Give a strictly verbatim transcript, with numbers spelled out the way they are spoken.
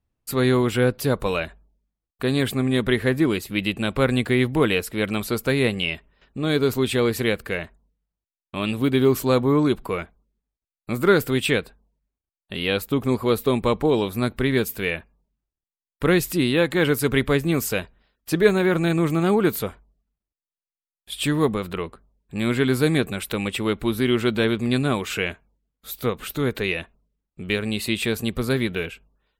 Свое уже оттяпало. Конечно, мне приходилось видеть напарника и в более скверном состоянии, но это случалось редко. Он выдавил слабую улыбку. «Здравствуй, Чет». Я стукнул хвостом по полу в знак приветствия. «Прости, я, кажется, припозднился. Тебе, наверное, нужно на улицу?» С чего бы вдруг? Неужели заметно, что мочевой пузырь уже давит мне на уши? Стоп, что это я? Берни сейчас не позавидуешь.